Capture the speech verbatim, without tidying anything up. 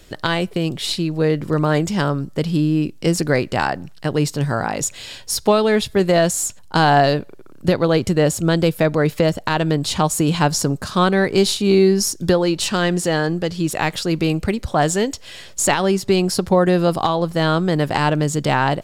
I think she would remind him that he is a great dad, at least in her eyes. Spoilers for this uh, that relate to this. Monday, February fifth, Adam and Chelsea have some Connor issues. Billy chimes in, but he's actually being pretty pleasant. Sally's being supportive of all of them and of Adam as a dad.